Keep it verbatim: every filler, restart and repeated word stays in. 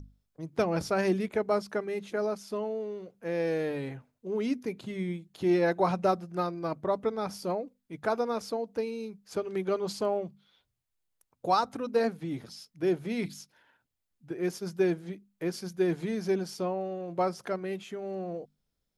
Então, essa relíquia, basicamente, elas são é, um item que, que é guardado na, na própria nação, e cada nação tem, se eu não me engano, são quatro devirs. Devirs, esses, devi, esses devirs, eles são basicamente um.